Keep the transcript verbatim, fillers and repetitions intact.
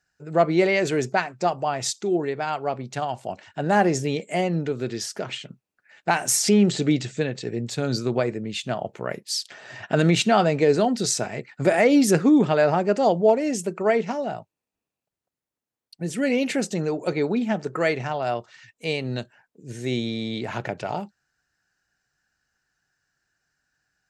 Rabbi Eliezer is backed up by a story about Rabbi Tarfon, and that is the end of the discussion. That seems to be definitive in terms of the way the Mishnah operates. And the Mishnah then goes on to say, Ve'ezahu Hallel HaGadol, what is the great Hallel? It's really interesting that, okay, we have the great Hallel in the Haggadah,